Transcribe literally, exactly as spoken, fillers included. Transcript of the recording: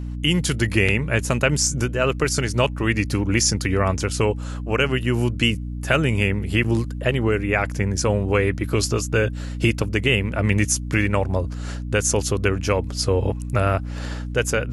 into the game, and sometimes the, the other person is not ready to listen to your answer. So whatever you would be telling him, he will anyway react in his own way because that's the heat of the game. I mean, it's pretty normal. That's also their job. So uh, that's a